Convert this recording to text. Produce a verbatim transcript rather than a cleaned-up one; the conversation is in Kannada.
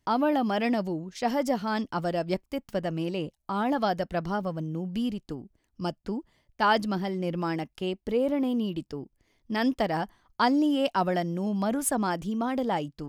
ಅವಳ ಮರಣವು ಷಹಜಹಾನ್ ಅವರ ವ್ಯಕ್ತಿತ್ವದ ಮೇಲೆ ಆಳವಾದ ಪ್ರಭಾವವನ್ನು ಬೀರಿತು ಮತ್ತು ತಾಜ್ ಮಹಲ್ ನಿರ್ಮಾಣಕ್ಕೆ ಪ್ರೇರಣೆ ನೀಡಿತು, ನಂತರ ಅಲ್ಲಿಯೇ ಅವಳನ್ನು ಮರುಸಮಾಧಿ ಮಾಡಲಾಯಿತು.